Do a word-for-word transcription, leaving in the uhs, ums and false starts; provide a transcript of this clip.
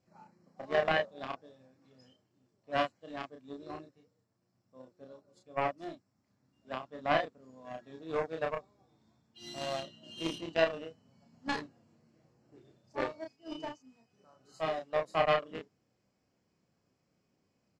लाए तो यहाँ पे किराया यहाँ पे डिलीवरी होनी थी, तो फिर उसके बाद में यहाँ पे लाए, फिर वो डिलीवरी हो गई लगभग तीन तीन चार बजे, लगभग साढ़े आठ बजे।